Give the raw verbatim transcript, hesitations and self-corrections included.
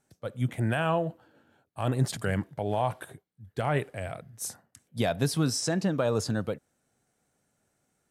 but you can now on Instagram block diet ads. Yeah, this was sent in by a listener, but